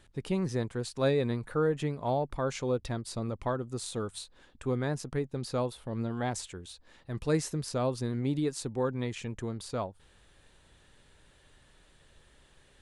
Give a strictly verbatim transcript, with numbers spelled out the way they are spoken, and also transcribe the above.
The king's interest lay in encouraging all partial attempts on the part of the serfs to emancipate themselves from their masters and place themselves in immediate subordination to himself.